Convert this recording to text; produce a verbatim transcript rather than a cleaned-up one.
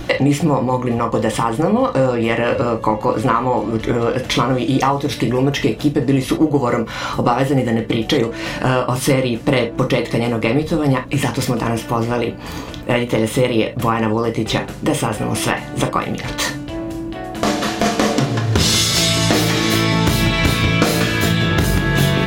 Nismo mogli mnogo da saznamo, jer koliko znamo, članovi i autorske i glumačke ekipe bili su ugovorom obavezani da ne pričaju o seriji pre početka njenog emitovanja i zato smo danas pozvali reditelja serije Bojana Vuletića da saznamo sve za koji minut.